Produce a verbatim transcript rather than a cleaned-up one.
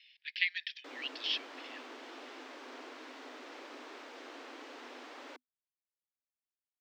I came into the world to show me him.